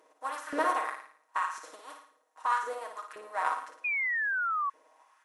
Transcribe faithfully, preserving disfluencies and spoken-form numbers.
"What is the matter?" asked he, pausing and looking round.